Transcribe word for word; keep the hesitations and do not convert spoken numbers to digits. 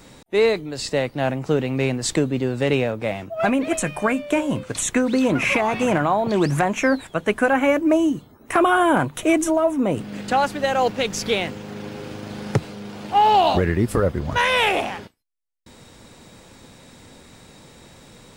Big mistake not including me in the Scooby-Doo video game. I mean, it's a great game with Scooby and Shaggy and an all-new adventure, but they could have had me. Come on, kids love me. Toss me that old pig skin. Oh! Rated E for everyone. Man!